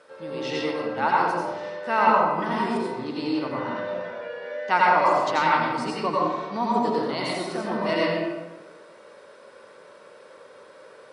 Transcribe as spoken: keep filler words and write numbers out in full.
Noi recomendados ca najuzbljiviji roman. Takva osjećanja muzikom mogu da donesu samo velik